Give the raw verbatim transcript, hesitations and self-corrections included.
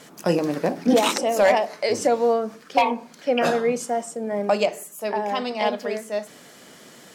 Oh, you want me to go? Yeah, so, Sorry. Uh, so we came, came out of recess and then... Oh, yes, so we're coming uh, out of recess.